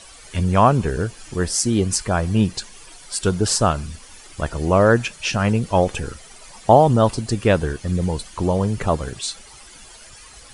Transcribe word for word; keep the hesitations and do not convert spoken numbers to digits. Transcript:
And yonder, where sea and sky meet, stood the sun, like a large shining altar, all melted together in the most glowing colors.